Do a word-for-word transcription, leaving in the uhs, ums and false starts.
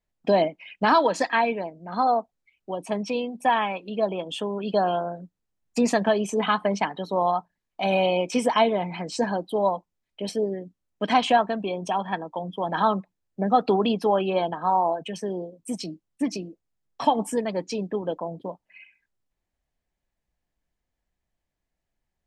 对，然后我是 I 人，然后我曾经在一个脸书，一个精神科医师他分享就说，诶，其实 I 人很适合做，就是不太需要跟别人交谈的工作，然后能够独立作业，然后就是自己自己控制那个进度的工作。